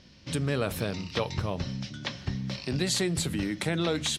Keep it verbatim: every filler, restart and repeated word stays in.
de mille f m dot com. In this interview, Ken Loach